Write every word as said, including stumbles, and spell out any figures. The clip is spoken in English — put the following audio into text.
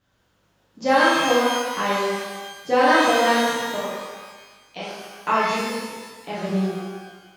Jalan Kolam Ayer, Jalan Beringharjo, and Aljunied Avenue.